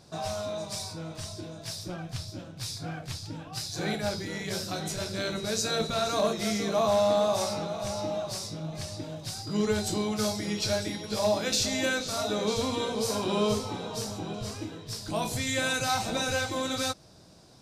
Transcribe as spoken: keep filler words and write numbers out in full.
زینبی خط قرمز برای ایران، گورتونو میکنیم داعشی ملول، کافیه رهبرمون